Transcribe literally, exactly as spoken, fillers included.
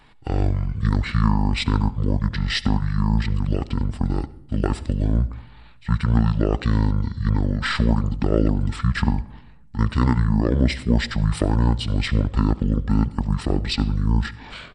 Um, you know, here, a standard mortgage is thirty years and you're locked in for that, the life of the loan. So you can really lock in, you know, shorting the dollar in the future. But in Canada, you're almost forced to refinance unless you want to pay up a little bit every five to seven years.